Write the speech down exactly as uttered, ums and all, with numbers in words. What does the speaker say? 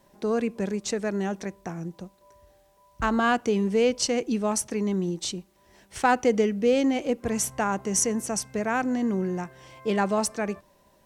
per riceverne altrettanto. Amate invece i vostri nemici, fate del bene e prestate senza sperarne nulla, e la vostra ricompensa